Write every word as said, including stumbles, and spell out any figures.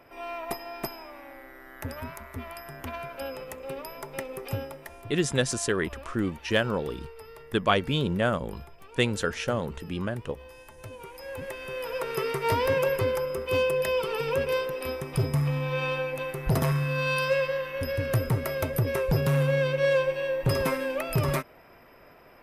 It is necessary to prove generally that by being known, things are shown to be mental.